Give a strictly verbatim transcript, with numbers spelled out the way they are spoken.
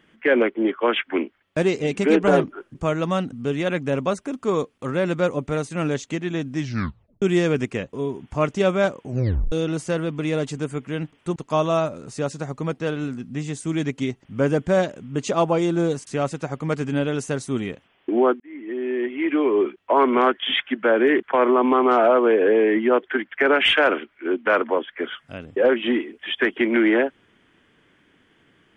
gelek nîqaş bûn. Erê Keke İbrahim Parleman biryarek derbas kir ku rê li ber operasyona leşkerî lê dijî Sûriye ve dike. Partiya ve li ser ve biryara çi difikirin tu qala siyaseta hikûmetê dijî Sûriyedekî B D P bi çi abayî li siyaseta hikûmetê dinere li ser Sûriye? Wadî hîro ana çişkî berê parlemana ew ya Tirkera şer derbas kir. Ev jî tiştekî nû ye.